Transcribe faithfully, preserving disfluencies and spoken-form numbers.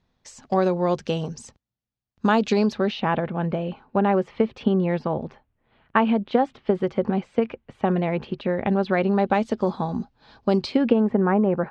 or the World Games. My dreams were shattered one day when I was fifteen years old. I had just visited my sick seminary teacher and was riding my bicycle home when two gangs in my neighborhood